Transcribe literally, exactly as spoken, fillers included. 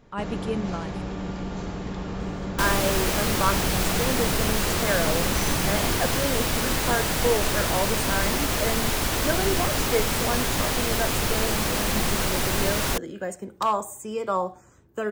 I begin life. I unlocked Stranger Things Tarot, and I ended up doing a three-part pull for all the signs, and nobody watched it, so I'm talking about today in this particular video so that you guys can all see it all.